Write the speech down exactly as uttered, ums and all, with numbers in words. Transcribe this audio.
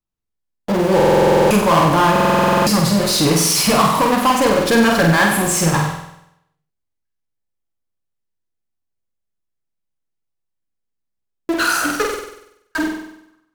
我是广大上升的学习啊，后面发现我真的很难组起来。